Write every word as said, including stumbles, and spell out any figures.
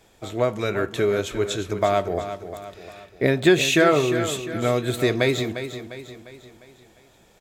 love letter to us, which is the Bible. And it just shows, you know, just the amazing